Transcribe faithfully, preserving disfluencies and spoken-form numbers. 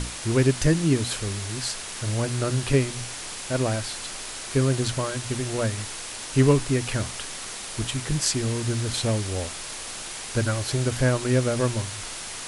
He waited ten years for release, and when none came, at last, feeling his mind giving way, he wrote the account, which he concealed in the cell wall, denouncing the family of Evrémonde,